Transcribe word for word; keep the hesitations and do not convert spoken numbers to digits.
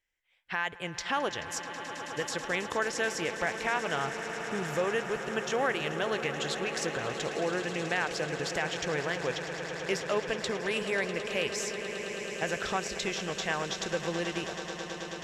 had intelligence that Supreme Court Associate Brett Kavanaugh, who voted with the majority in Milligan just weeks ago to order the new maps under the statutory language, is open to rehearing the case as a constitutional challenge to the validity